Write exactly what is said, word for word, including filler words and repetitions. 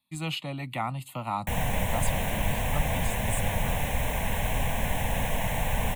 dieser Stelle gar nicht verraten, denn das wollt ihr nicht am besten sehen.